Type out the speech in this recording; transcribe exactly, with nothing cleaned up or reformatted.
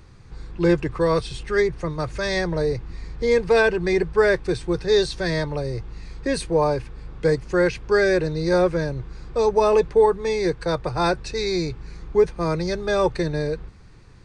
lived across the street from my family. He invited me to breakfast with his family. His wife baked fresh bread in the oven uh, while he poured me a cup of hot tea with honey and milk in it.